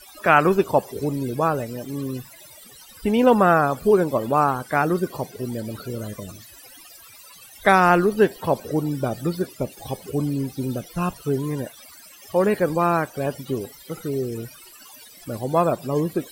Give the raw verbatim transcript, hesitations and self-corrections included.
การรู้สึกขอบคุณหรือว่าอะไรเงี้ยทีนี้เรามาพูดกันก่อนว่าการรู้สึกขอบคุณเนี่ยมันคืออะไรก่อนการรู้สึกขอบคุณแบบรู้สึกแบบขอบคุณจริงๆแบบซาบซึ้งเนี่ยเขาเรียกกันว่า gratitude ก็คือหมายความว่าแบบเรารู้สึก